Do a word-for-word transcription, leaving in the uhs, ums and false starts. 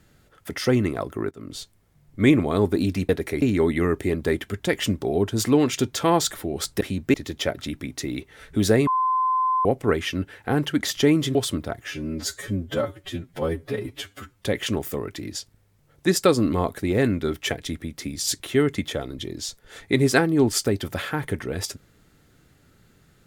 for training algorithms. Meanwhile, the E D P A, or European Data Protection Board, has launched a task force dedicated to ChatGPT, whose aim is cooperation and to exchange enforcement actions conducted by data protection authorities. This doesn't mark the end of ChatGPT's security challenges. In his annual State of the Hack address,